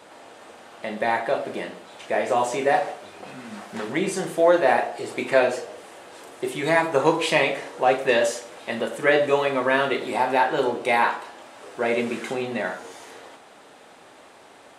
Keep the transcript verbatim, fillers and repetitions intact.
and back up again. You guys all see that? And the reason for that is because if you have the hook shank like this and the thread going around it, you have that little gap right in between there.